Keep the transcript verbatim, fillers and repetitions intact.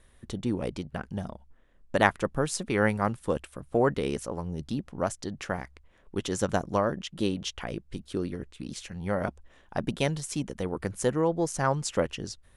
to do I did not know, but after persevering on foot for four days along the deep rusted track, which is of that large gauge type peculiar to Eastern Europe, I began to see that there were considerable sound stretches